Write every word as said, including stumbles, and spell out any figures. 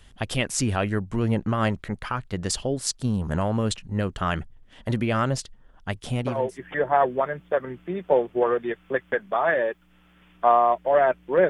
I can't see how your brilliant mind concocted this whole scheme in almost no time. And to be honest, I can't so even... So if you have one in seven people who are already afflicted by it, uh, or at risk,